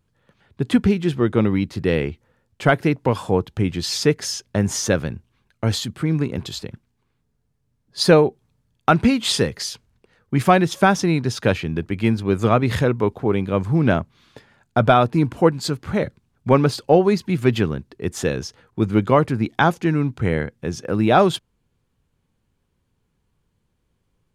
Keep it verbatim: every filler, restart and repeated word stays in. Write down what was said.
The two pages we're going to read today, Tractate Brachot, pages six and seven, are supremely interesting. So, on page six, we find this fascinating discussion that begins with Rabbi Chelbo quoting Rav Huna about the importance of prayer. One must always be vigilant, it says, with regard to the afternoon prayer, as Eliyahu's